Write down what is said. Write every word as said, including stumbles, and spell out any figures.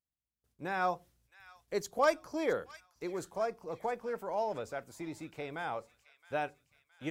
Now, it's quite clear, it was quite, quite clear for all of us after the C D C came out that